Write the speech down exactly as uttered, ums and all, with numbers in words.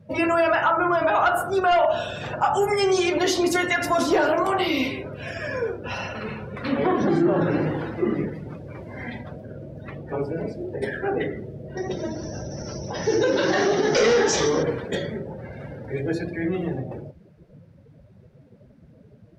Věnujeme a milujeme ho a ctíme ho a umění i v dnešním světě tvoří harmonii. Když by se tvojí měnili.